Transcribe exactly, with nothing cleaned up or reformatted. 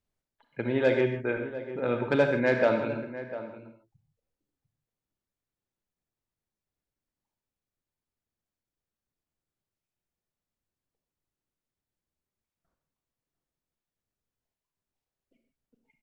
جميلة جدا. أنا باكلها في النادي عندنا.